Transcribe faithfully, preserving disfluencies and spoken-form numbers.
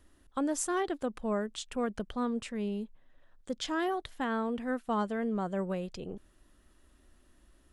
On the side of the porch toward the plum tree, the child found her father and mother waiting.